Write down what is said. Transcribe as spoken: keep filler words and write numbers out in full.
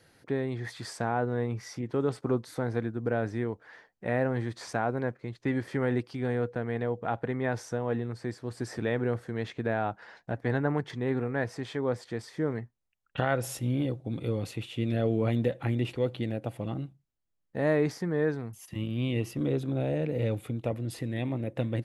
é injustiçado, né, em si, todas as produções ali do Brasil eram injustiçadas, né, porque a gente teve o filme ali que ganhou também, né, o- a premiação ali, não sei se você se lembra, é um filme acho que da, da Fernanda Montenegro, né, você chegou a assistir esse filme? Cara, sim, eu, com- eu assisti, né? O Ainda, Ainda Estou Aqui, né? Tá falando? É, esse mesmo. Sim, esse mesmo, né? É, o filme tava no cinema, né? Também